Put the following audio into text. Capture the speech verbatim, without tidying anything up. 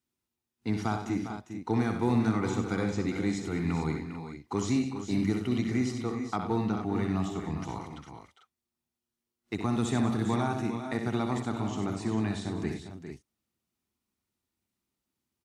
Infatti, come abbondano le sofferenze di Cristo in noi, così, in virtù di Cristo, abbonda pure il nostro conforto. E quando siamo tribolati è per la vostra consolazione e salvezza.